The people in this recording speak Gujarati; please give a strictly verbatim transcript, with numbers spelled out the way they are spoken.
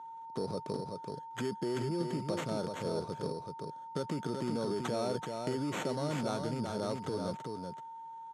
તો હતો હતો જે પેઢીઓથી પસાર થયો હતો હતો પ્રતિકૃતિનો વિચાર એવી સમાન લાગણી ધરાવતો નથી.